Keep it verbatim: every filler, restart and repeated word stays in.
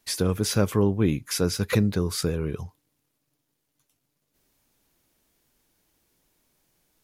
Released over several weeks as a Kindle serial.